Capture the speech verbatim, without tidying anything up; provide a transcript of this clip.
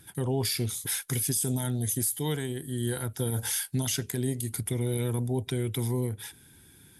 хороших профессиональных историй, и это наши коллеги, которые работают в